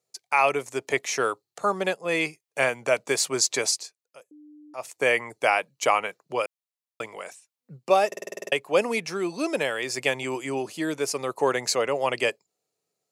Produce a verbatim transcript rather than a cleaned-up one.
out of the picture permanently, and that this was just a thing that Jonnet was dealing with. But like when we drew Luminaries, again, you you will hear this on the recording, so I don't want to get